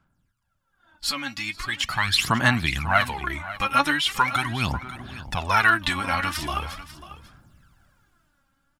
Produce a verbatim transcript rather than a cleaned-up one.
Some indeed preach Christ from envy and rivalry, but others from goodwill. The latter do it out of love.